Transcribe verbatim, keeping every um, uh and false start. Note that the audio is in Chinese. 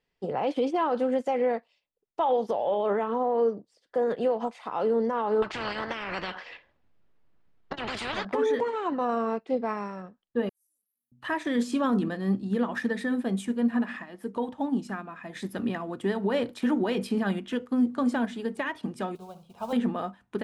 你来学校就是在这暴走，然后跟又吵又闹又这又那个的，你不觉得尴尬吗？对吧？对，他是希望你们以老师的身份去跟他的孩子沟通一下吗？还是怎么样？我觉得我也其实我也倾向于这更更像是一个家庭教育的问题，他为什么不在